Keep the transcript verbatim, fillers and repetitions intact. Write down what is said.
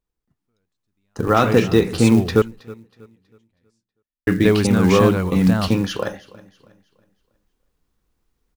The route that Dick King took became a road in Kingsway.